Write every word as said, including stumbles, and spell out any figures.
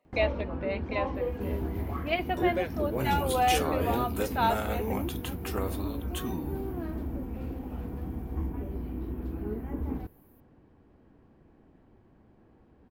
कह सकते हैं कह सकते हैं ये सब मैंने सोचा हुआ है फिर वहाँ पे साथ में